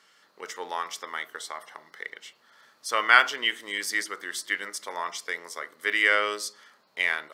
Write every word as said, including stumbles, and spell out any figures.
which will launch the Microsoft homepage. So imagine you can use these with your students to launch things like videos and